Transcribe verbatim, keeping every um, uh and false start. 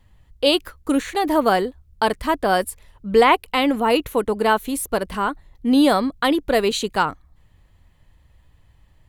एक कृष्णधवल अर्थातच black and white photography स्पर्धा नियम आणि प्रवेशिका.